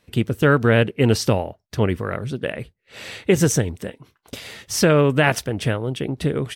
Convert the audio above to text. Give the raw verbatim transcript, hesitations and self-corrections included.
keep a thoroughbred in a stall twenty-four hours a day. It's the same thing. So that's been challenging too.